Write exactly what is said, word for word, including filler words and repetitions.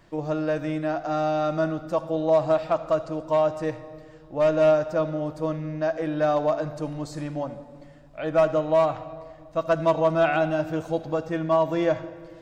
أيها الذين آمنوا اتقوا الله حق تقاته ولا تموتن إلا وأنتم مسلمون. عباد الله، فقد مر معنا في الخطبة الماضية